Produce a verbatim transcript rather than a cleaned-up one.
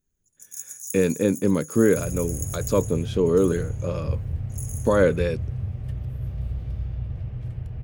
And and in my career, I know I talked on the show earlier, uh, prior that